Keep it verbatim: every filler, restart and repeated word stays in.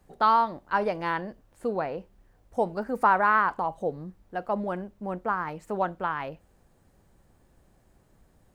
ต้องเอาอย่างนั้นสวยผมก็คือฟาร่าต่อผมแล้วก็ม้วนม้วนปลายสวอนปลาย